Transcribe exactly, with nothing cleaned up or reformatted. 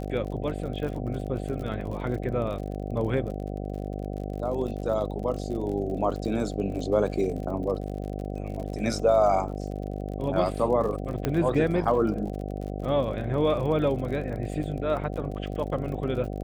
كوبارسي انا شايفه بالنسبه لسنه يعني هو حاجه كده موهبه. لا وانت كوبارسي ومارتينيز بالنسبه لك ايه؟ انا برضه مارتينيز ده هو يعتبر مارتينيز جامد. اه يعني هو هو لو ما يعني السيزون ده حتى انا ما كنتش متوقع منه كل ده.